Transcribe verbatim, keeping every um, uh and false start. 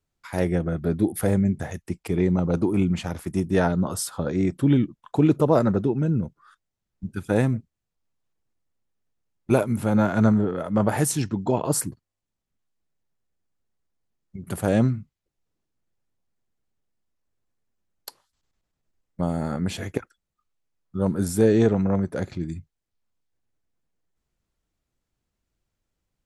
حاجة ب- بدوق، فاهم انت، حتة كريمة بدوق اللي مش عارف دي دي ناقصها ايه، طول ال... كل طبق انا بدوق منه. انت فاهم. لا فانا انا م- ما بحسش بالجوع اصلا. انت فاهم. ما مش حكاية. رم... ازاي ايه رمرمة اكل دي؟